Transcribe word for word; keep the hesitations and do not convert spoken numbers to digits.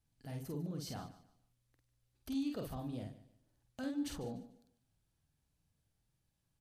来做默想。第一个方面，恩宠